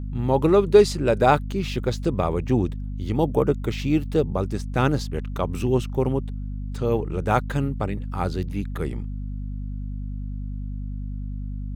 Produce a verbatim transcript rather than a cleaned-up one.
مۄغلو دٔسۍ لداخ کہِ شکستہٕ باوجوٗد، یِمو گۄڈٕ کٔشیٖر تہٕ بلتستانس پٮ۪ٹھ قبضہٕ اوس کوٚرمُت، تھٲو لداخن پنٕنۍ آزٲدی قٲیِم۔